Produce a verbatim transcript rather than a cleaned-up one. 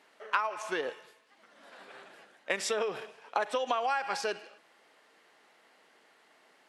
outfit. And so I told my wife, I said,